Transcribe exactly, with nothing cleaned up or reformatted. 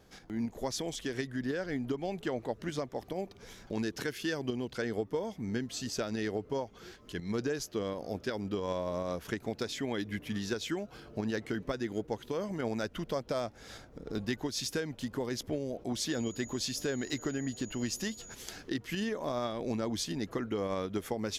Une croissance qui est régulière et une demande qui est encore plus importante. On est très fiers de notre aéroport, même si c'est un aéroport qui est modeste en termes de fréquentation et d'utilisation. On n'y accueille pas des gros porteurs, mais on a tout un tas d'écosystèmes qui correspondent aussi à notre écosystème économique et touristique. Et puis, on a aussi une école de, de formation